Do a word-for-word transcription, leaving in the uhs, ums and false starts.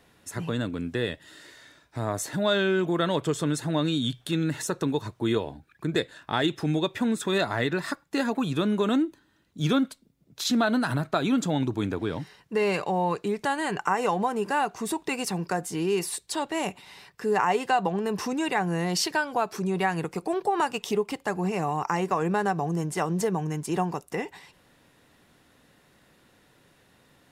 사건이 네. 난 건데 아, 생활고라는 어쩔 수 없는 상황이 있기는 했었던 것 같고요. 근데 아이 부모가 평소에 아이를 학대하고 이런 거는 이런 치만은 않았다. 이런 정황도 보인다고요? 네, 어, 일단은 아이 어머니가 구속되기 전까지 수첩에 그 아이가 먹는 분유량을 시간과 분유량 이렇게 꼼꼼하게 기록했다고 해요. 아이가 얼마나 먹는지, 언제 먹는지 이런 것들.